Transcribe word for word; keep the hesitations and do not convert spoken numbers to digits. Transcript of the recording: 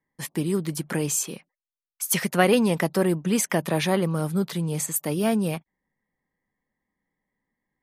в периоды депрессии. Стихотворения, которые близко отражали мое внутреннее состояние,